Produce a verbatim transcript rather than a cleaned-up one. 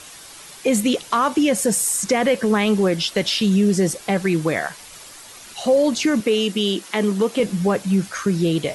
is the obvious aesthetic language that she uses everywhere. Hold your baby and look at what you've created.